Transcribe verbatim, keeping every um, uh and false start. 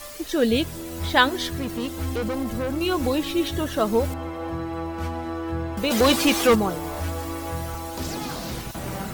আঞ্চলিক, সাংস্কৃতিক এবং ধর্মীয় বৈশিষ্ট্য সহ বৈচিত্র্যময়।